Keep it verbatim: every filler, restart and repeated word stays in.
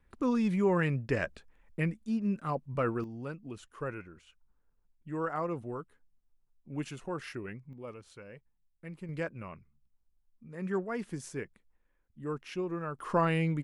Believe you are in debt and eaten out by relentless creditors. You are out of work, which is horseshoeing, let us say, and can get none. And your wife is sick. Your children are crying